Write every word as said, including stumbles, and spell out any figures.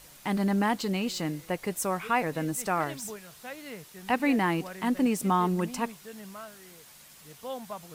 and an imagination that could soar higher than the stars. Every night, Anthony's mom would text